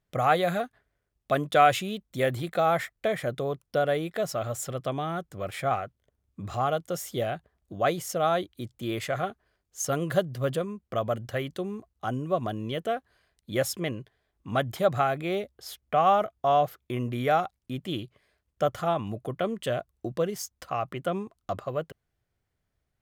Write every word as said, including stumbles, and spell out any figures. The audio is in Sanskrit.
प्रायः पञ्चाशीत्यधिकाष्टशतोत्तरैकसहस्रतमात् वर्षात् भारतस्य वैस्राय् इत्येषः सङ्घध्वजं प्रवर्धयितुम् अन्वमन्यत यस्मिन् मध्यभागे स्टार् आफ् इण्डिया इति तथा मुकुटं च उपरि स्थापितम् अभवत्।